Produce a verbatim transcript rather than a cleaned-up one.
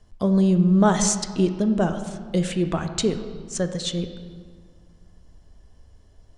"Only you must eat them both if you buy two," said the sheep.